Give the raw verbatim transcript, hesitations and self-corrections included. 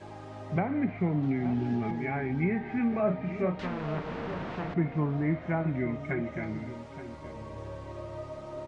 Ben mi sorumluyum bundan? Yani niye sizin bahsediyorsunuz? Biz zorundayız falan diyorum kendi kendime.